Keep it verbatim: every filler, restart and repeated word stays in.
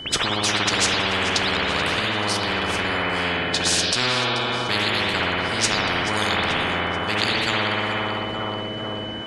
It's called for testing like he was made before to still make an income. He's happy, we're happy, make an income.